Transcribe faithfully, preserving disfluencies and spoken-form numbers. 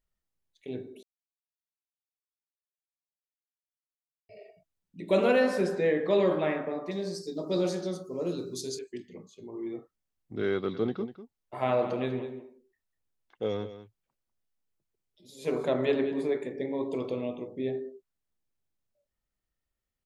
Y cuando eres este, colorblind, cuando tienes, este, no puedes ver ciertos colores, le puse ese filtro, se me olvidó. ¿De daltónico? Ajá, daltonismo. Ah. Entonces se lo cambié, le puse de que tengo trotonotropía.